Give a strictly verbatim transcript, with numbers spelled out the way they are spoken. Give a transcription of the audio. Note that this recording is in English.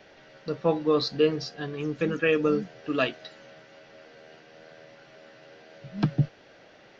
The fog was dense and impenetrable to light.